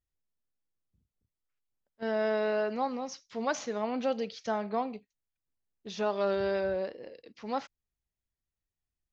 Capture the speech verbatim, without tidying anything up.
Euh, non, non, c'est- pour moi, c'est vraiment dur de quitter un gang. Genre, euh, pour moi,